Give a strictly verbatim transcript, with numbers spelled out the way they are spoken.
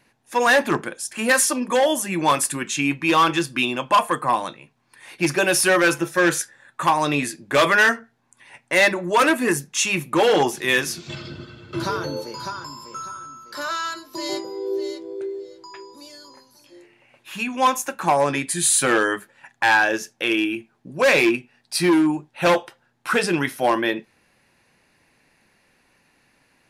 philanthropist. He has some goals he wants to achieve beyond just being a buffer colony. He's going to serve as the first colony's governor, and one of his chief goals is convict. Convict. Convict. He wants the colony to serve as a way to help prison reform in